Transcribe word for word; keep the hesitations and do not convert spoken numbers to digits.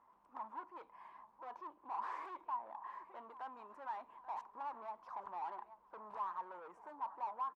หมอพูดผิดตัวที่หมอให้ไปอ่ะเป็นวิตามินใช่ไหมแต่รอบนี้ของหมอเนี่ยเป็นยาเลยซึ่งรับรองว่า